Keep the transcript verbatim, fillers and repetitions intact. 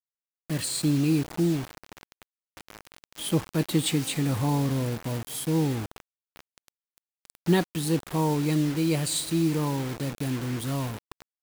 در سینه کوه، صحبت چلچله ها را با صبح، نبض پاینده هستی را در گندمزار.